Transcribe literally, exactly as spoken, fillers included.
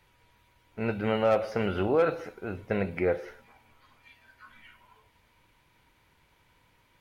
Nedmen ɣef tmezwart d tneggart.